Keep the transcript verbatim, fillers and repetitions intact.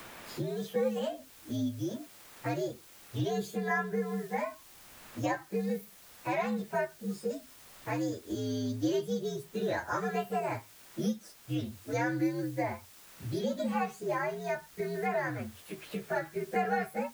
Şimdi şöyle diyeyim. Hani güne ışınlandığımızda yaptığımız herhangi farklı bir şey hani e, geleceği değiştiriyor. Ama mesela ilk gün uyandığımızda birebir her şeyi aynı yaptığımıza rağmen küçük küçük farklılıklar varsa